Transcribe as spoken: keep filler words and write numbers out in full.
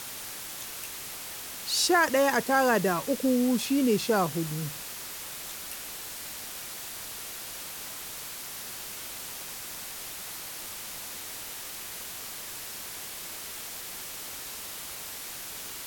Sha ɗaya a tara da uku shi ne sha huɗu.